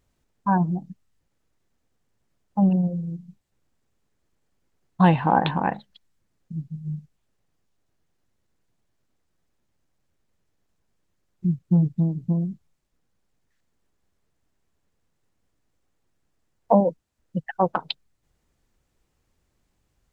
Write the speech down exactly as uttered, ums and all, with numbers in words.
はいはい。うん。はいはいはい。うんうんうんうんうん。お、いかがか。